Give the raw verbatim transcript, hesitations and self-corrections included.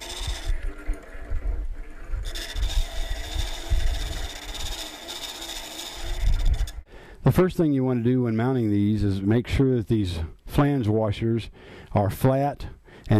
The first thing you want to do when mounting these is make sure that these flange washers are flat and